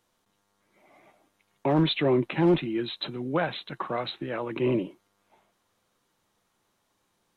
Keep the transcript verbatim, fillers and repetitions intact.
Armstrong County is to the west across the Allegheny.